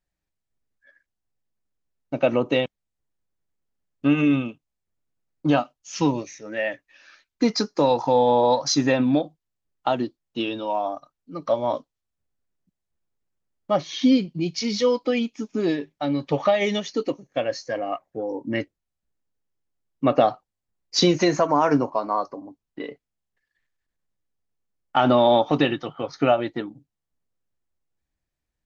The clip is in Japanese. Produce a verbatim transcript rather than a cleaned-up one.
なんか露店、うん。いや、そうですよね。で、ちょっとこう、自然もあるっていうのは、なんかまあ、まあ、非日常と言いつつ、あの、都会の人とかからしたら、こう、め、また、新鮮さもあるのかなと思って、あの、ホテルとかを比べても。